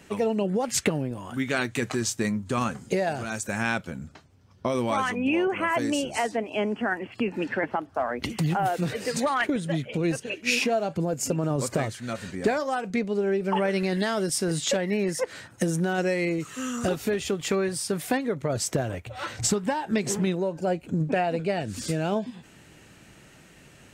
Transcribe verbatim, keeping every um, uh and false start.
Like, I don't know what's going on. We got to get this thing done. Yeah. That's what has to happen. Otherwise, Ron, you had me as an intern. Excuse me, Chris. I'm sorry. Uh, Ron, excuse me, please. Okay, Shut up and let someone else well, talk. For nothing, there are a lot of people that are even writing in now that says Chinese is not a official choice of finger prosthetic. So that makes me look like bad again, you know?